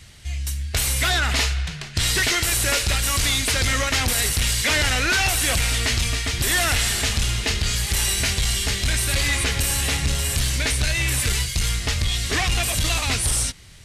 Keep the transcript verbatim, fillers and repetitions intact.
Guyana, stick with myself, that no means let me run away. Guyana, love you. Yeah. Mister Easy. Mister Easy. Round of applause.